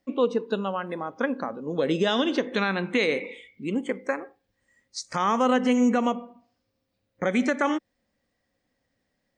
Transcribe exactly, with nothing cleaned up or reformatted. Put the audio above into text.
తో చెప్తున్న వాడిని మాత్రం కాదు. నువ్వు అడిగావని చెప్తున్నానంతే, విను చెప్తాను. స్థావర జంగమ ప్రవితతం